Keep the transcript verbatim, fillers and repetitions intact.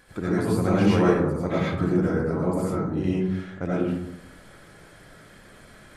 بتبص زمان شويه، مثلا حبتين ثلاثه، او مثلا ايه ألف